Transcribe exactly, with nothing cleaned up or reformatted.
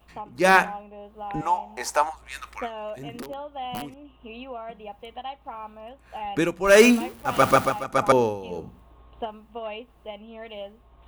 Ya no estamos viendo por el momento. Pero por ahí,